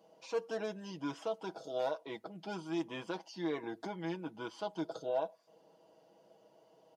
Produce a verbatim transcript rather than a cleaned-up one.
Châtellenie de Sainte-Croix est composée des actuelles communes de Sainte-Croix,